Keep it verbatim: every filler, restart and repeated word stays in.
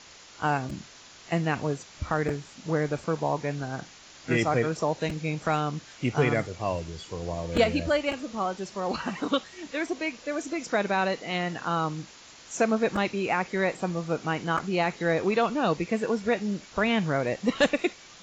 Um, and that was part of where the Furbolg and the yeah, soccer played, soul thing came from. He played um, anthropologist for a while there. Yeah, he yeah. played anthropologist for a while. there was a big there was a big spread about it, and um, some of it might be accurate, some of it might not be accurate. We don't know because it was written. Bran wrote it.